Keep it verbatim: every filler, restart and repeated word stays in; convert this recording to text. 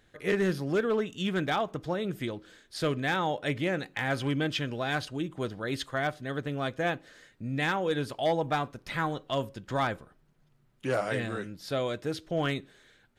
It has literally evened out the playing field. So now, again, as we mentioned last week with racecraft and everything like that, now it is all about the talent of the driver. Yeah, I and agree. And so at this point,